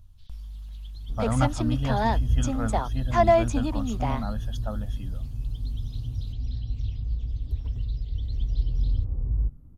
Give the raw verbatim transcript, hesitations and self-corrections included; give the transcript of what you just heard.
Para una familia es difícil reducir el nivel del consumo una vez establecido.